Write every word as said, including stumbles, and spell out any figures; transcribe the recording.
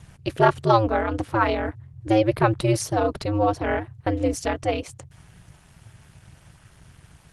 If left longer on the fire, they become too soaked in water and lose their taste.